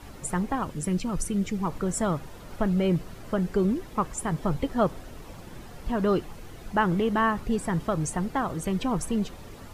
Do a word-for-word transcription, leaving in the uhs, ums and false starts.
sáng tạo dành cho học sinh trung học cơ sở, phần mềm, phần cứng hoặc sản phẩm tích hợp. Theo đội, bảng D ba thi sản phẩm sáng tạo dành cho học sinh